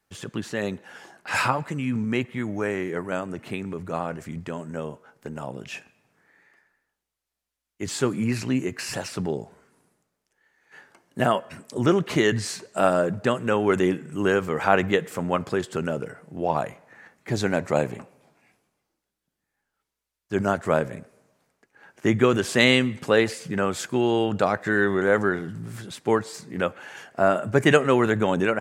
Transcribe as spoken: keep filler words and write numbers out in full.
Simply saying, how can you make your way around the kingdom of God if you don't know the knowledge? It's so easily accessible. Now, little kids uh, don't know where they live or how to get from one place to another. Why? Because they're not driving. They're not driving. They go the same place, you know, school, doctor, whatever, sports, you know, uh, but they don't know where they're going. They don't